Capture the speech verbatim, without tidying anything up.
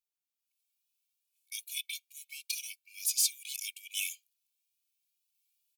Akwai dabbobi tara masu sauri a duniya.